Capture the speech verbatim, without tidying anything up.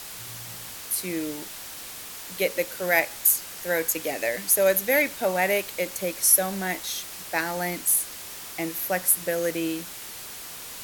to get the correct throw together. So it's very poetic. It takes so much balance and flexibility